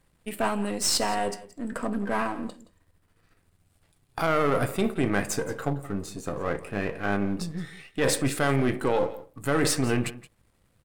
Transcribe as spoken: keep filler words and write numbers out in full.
You found those shared and common ground? Oh, I think we met at a conference, is that right, Kate? And mm-hmm. yes, we found we've got very similar interests